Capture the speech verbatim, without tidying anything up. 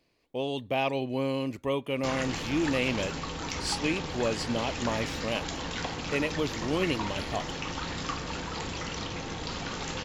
Old battle wounds, broken arms, you name it. Sleep was not my friend, and it was ruining my health.